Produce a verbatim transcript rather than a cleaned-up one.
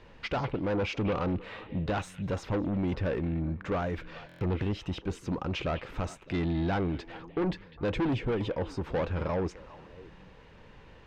stark mit meiner Stimme an, dass das V U-Meter im Drive schon richtig bis zum Anschlag fast gelangt. Und natürlich höre ich auch sofort heraus,